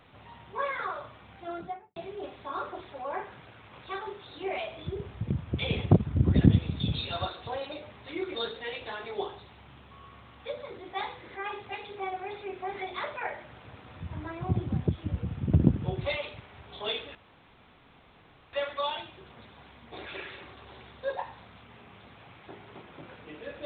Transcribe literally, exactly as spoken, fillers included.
Wow, no one's ever given me a song before. Can't wait to hear it. And we're going to make a C D of us playing it so you can listen anytime you want. This is the best surprise fiftieth anniversary present ever. And my only one, too. Okay, play it. Everybody.